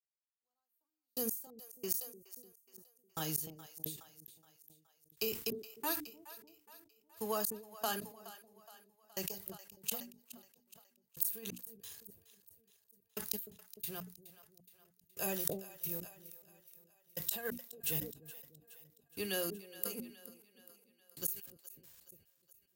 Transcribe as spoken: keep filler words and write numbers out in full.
is surprising. It, it, who was fun again, it's really difficult, you know, early view, a terrible subject, you know, you know, you know,